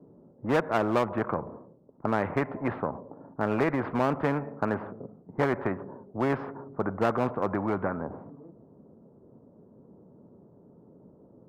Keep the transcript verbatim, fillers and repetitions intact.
Yet I love Jacob, and I hate Esau, and laid his mountain and his heritage waste for the dragons of the wilderness.